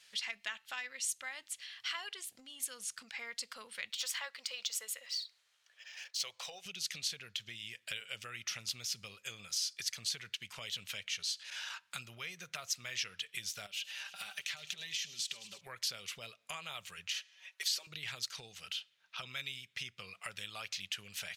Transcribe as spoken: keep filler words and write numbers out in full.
how that virus spreads. How does measles compare to COVID? Just how contagious is it? So COVID is considered to be a, a very transmissible illness. It's considered to be quite infectious. And the way that that's measured is that uh, a calculation is done that works out, well, on average, if somebody has COVID, how many people are they likely to infect?